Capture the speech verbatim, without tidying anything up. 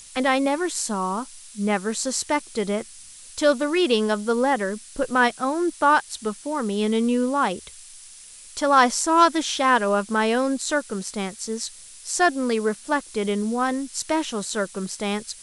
and I never saw, never suspected it, till the reading of the letter put my own thoughts before me in a new light, till I saw the shadow of my own circumstances suddenly reflected in one special circumstance